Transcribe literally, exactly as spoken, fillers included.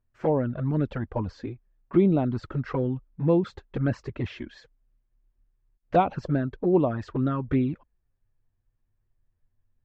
foreign and monetary policy, Greenlanders control most domestic issues. That has meant all eyes will now be